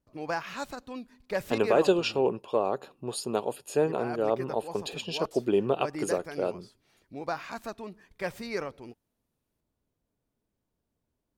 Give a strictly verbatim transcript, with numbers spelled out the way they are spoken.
Eine weitere Show in Prag musste nach offiziellen Angaben aufgrund technischer Probleme abgesagt werden.